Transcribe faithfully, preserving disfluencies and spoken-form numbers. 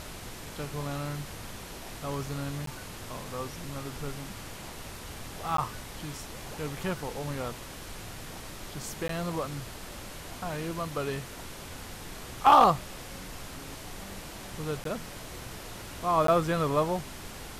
Jack-o'-lantern. That was an enemy. Oh, that was another present. Ah, jeez. Gotta be careful. Oh my god. Just spam the button. Hi, you're my buddy. Ah! Was that death? Wow, that was the end of the level?